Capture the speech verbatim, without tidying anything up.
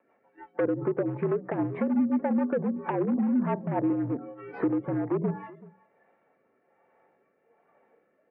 परंतु त्यांची लेक कांचन त्यांना कधी आई म्हणून हात मारले नाही. सुलोचना दिदी